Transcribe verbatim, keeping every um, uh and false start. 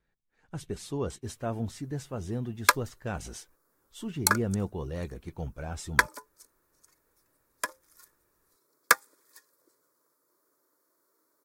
As pessoas estavam se desfazendo de suas casas. Sugeri a meu colega que comprasse uma...